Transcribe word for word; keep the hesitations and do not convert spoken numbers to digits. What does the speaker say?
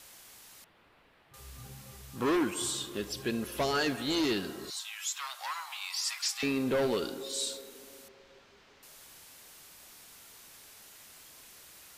Bruce, it's been five years. You still owe me sixteen dollars.